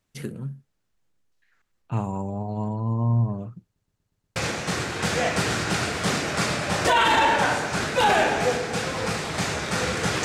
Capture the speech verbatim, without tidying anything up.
ถึงอ๋อ